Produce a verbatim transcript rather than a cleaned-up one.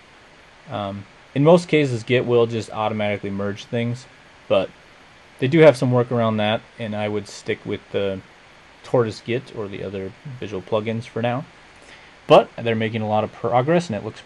Um, in most cases, Git will just automatically merge things, but they do have some work around that, and I would stick with the Tortoise Git or the other visual plugins for now. But they're making a lot of progress, and it looks